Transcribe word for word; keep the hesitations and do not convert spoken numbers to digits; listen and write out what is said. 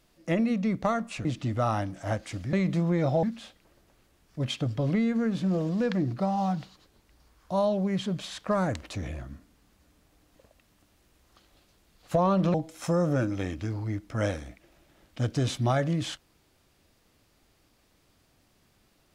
Any departure is divine attribute. Do we hold which the believers in the living God always ascribe to him. Fondly, fervently do we pray that this mighty